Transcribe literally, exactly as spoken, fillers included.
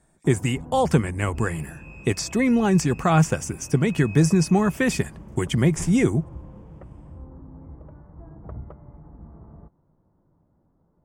is the ultimate no-brainer. It streamlines your processes to make your business more efficient, which makes you